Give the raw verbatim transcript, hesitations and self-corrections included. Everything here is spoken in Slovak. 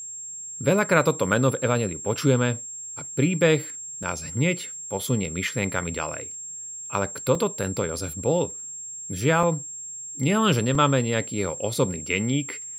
Veľakrát toto meno v evanjeliu počujeme a príbeh nás hneď posunie myšlienkami ďalej. Ale kto to tento Jozef bol? Žiaľ, nielen, že nemáme nejaký jeho osobný denník,